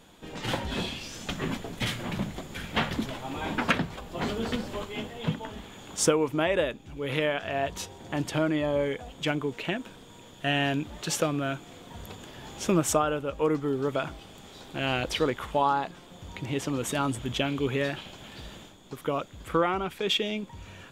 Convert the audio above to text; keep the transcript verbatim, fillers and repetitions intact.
So we've made it. We're here at Antonio Jungle Camp, and just on the just on the side of the Urubu River. Uh, it's really quiet. You can hear some of the sounds of the jungle here. We've got piranha fishing.